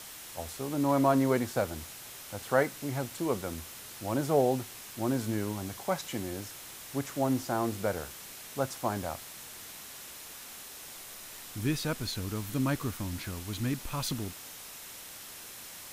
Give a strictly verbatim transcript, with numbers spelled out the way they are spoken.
Also the Neumann U eighty-seven. That's right, we have two of them. One is old, one is new, and the question is, which one sounds better? Let's find out. This episode of The Microphone Show was made possible